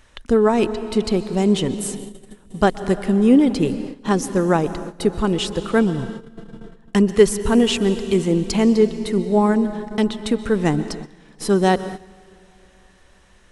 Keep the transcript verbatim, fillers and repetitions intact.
the right to take vengeance, but the community has the right to punish the criminal. And this punishment is intended to warn and to prevent, so that